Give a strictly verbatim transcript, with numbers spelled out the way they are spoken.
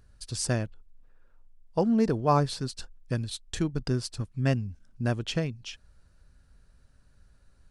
said, "Only the wisest and stupidest of men never change."